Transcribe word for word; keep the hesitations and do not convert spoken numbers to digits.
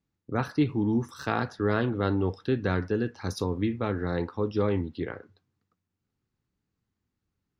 وقتی حروف، خط، رنگ و نقطه در دل تصاویر و رنگها جای می گیرند